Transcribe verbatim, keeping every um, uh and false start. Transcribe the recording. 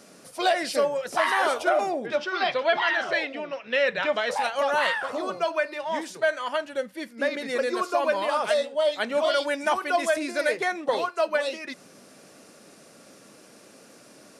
Flation. So, so no, it's true. It's true. So when man is saying you're not near that, but it's like, all right, but you're nowhere near Arsenal. You spent one hundred fifty Maybe, million in the summer, and, wait, wait, and you're wait, going to win nothing this season near. again, bro. You're nowhere near.